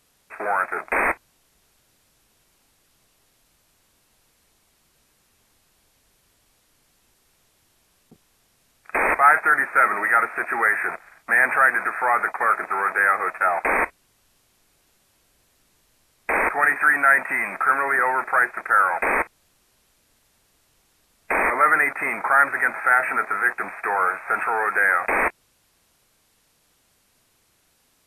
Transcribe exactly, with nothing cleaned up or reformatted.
warranted. five thirty-seven, we got a situation. Man tried to defraud the clerk at the Rodeo Hotel. twenty-three nineteen, criminally overpriced apparel. eleven eighteen, crimes against fashion at the victim store, Central Rodeo.